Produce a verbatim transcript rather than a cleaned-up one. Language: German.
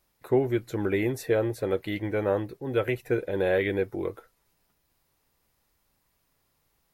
Rico wird zum Lehnsherrn seiner Gegend ernannt und errichtet eine eigene Burg.